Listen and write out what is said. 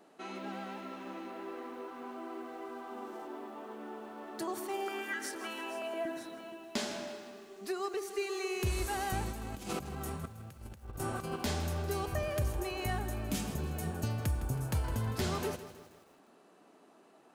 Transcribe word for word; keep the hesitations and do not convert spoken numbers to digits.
Du fehlst mir, du bist die Liebe, du fehlst mir, du bist